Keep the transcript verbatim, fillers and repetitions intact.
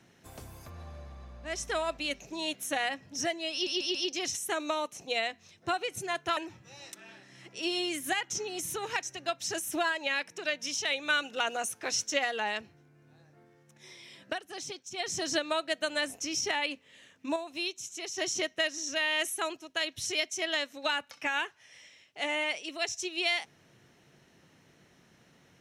Weź tą obietnicę, że nie i, i, idziesz samotnie. Powiedz na to i zacznij słuchać tego przesłania, które dzisiaj mam dla nas w Kościele. Bardzo się cieszę, że mogę do nas dzisiaj mówić. Cieszę się też, że są tutaj przyjaciele Władka e, i właściwie